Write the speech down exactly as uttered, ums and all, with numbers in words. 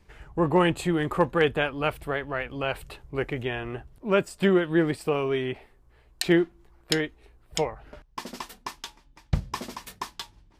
We're going to incorporate that left, right, right, left lick again. Let's do it really slowly. Two, three, four.